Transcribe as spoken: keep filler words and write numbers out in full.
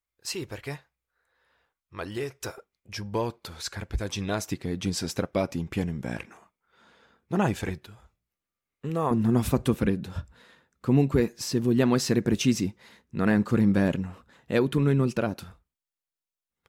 Sì, perché? Maglietta, giubbotto, scarpe da ginnastica e jeans strappati in pieno inverno. Non hai freddo? No, non ho fatto freddo. Comunque, se vogliamo essere precisi, non è ancora inverno, è autunno inoltrato.